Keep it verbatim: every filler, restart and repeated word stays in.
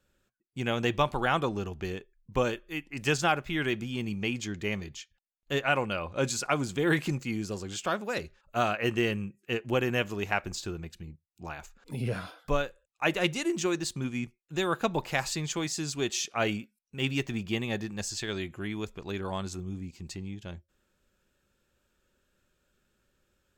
you know, and they bump around a little bit, but it, it does not appear to be any major damage. I, I don't know. I just I was very confused. I was like, just drive away. Uh, and then it, what inevitably happens to them makes me laugh. Yeah. But I, I did enjoy this movie. There were a couple casting choices, which I maybe at the beginning I didn't necessarily agree with, but later on as the movie continued, I